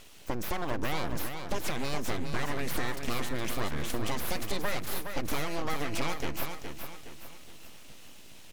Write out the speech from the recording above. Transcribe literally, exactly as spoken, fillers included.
From similar brands, get your hands on buttery soft cashmere sweaters from just sixty bucks and tell you leather jackets.